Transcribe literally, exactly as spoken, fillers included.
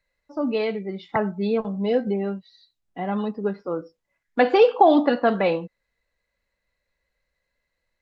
açougueiros, eles faziam, meu Deus, era muito gostoso. Mas você encontra também.